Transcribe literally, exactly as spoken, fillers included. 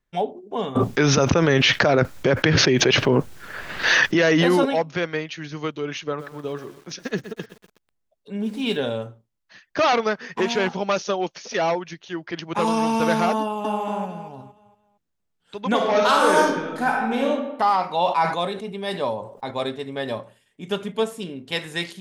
alguma. Exatamente, cara, é perfeito, é tipo... E aí, o, nem... obviamente, os desenvolvedores tiveram que mudar o jogo. Mentira! Claro, né? Eles ah. tiveram a informação oficial de que o que eles botaram ah. no jogo estava errado. Todo mundo pode ah, ca... Meu, tá, agora, agora eu entendi melhor. Agora eu entendi melhor. Então, tipo assim, quer dizer que